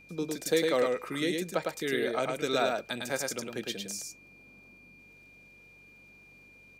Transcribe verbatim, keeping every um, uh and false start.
able to take our created bacteria out of the lab and test it on pigeons.